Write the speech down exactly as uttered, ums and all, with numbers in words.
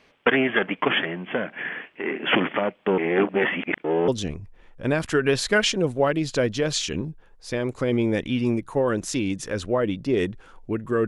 presa di coscienza eh, sul fatto che bulging. And after a discussion of Whitey's digestion, Sam claiming that eating the core and seeds, as Whitey did, would grow